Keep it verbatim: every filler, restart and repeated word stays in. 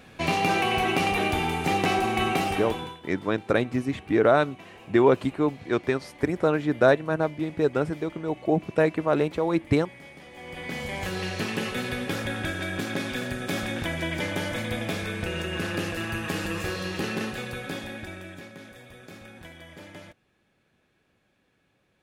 Eles vão entrar em desespero. Ah, deu aqui que eu, eu tenho trinta anos de idade, mas na bioimpedância deu que o meu corpo está equivalente a oitenta.